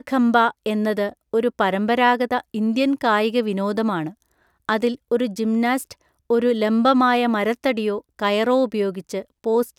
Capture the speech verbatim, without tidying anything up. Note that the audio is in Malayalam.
ഖംബ എന്നത് ഒരു പരമ്പരാഗത ഇന്ത്യൻ കായിക വിനോദമാണ്, അതിൽ ഒരു ജിംനാസ്റ്റ് ഒരു ലംബമായ മരത്തടിയോ കയറോ ഉപയോഗിച്ച് പോസ്